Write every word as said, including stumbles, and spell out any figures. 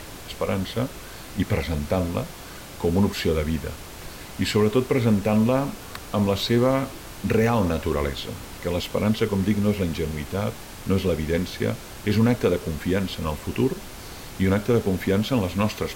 esperança i presentant-la com una opció de vida. I sobretot presentant-la amb la seva real naturalesa, que l'esperança, com dic, no és la ingenuïtat, no és l'evidència, és un acte de confiança en el futur i un acte de confiança en les nostres